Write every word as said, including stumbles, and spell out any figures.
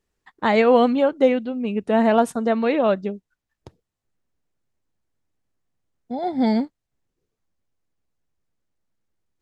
Aí eu amo e odeio o domingo, tem uma relação de amor e ódio. Uhum.